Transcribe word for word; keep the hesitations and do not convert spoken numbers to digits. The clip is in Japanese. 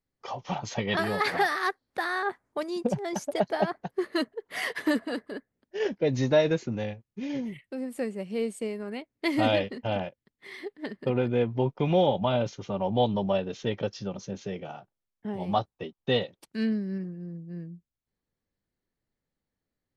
顔ぶら下げあるような。あ、あった。お兄ちゃんしてた。これ時代ですね。うんそうですね、平成のね。はい、はい。それで僕も毎朝その門の前で生活指導の先生がはい。もう待っていて、うんうんうんうん。